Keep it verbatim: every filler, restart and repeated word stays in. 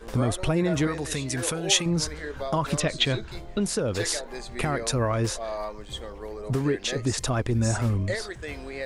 The most plain and durable things in furnishings, architecture and service characterize the rich of this type in their homes.